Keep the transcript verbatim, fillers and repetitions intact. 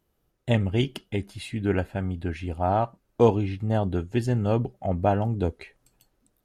Aymeric est issu de la famille de Girard, originaire de Vezenobre en Bas-Languedoc.